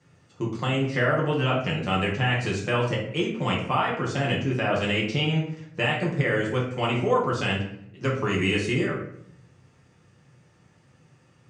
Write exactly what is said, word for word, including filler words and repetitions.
who claimed charitable deductions on their taxes fell to eight point five percent in two thousand eighteen. That compares with twenty-four percent the previous year.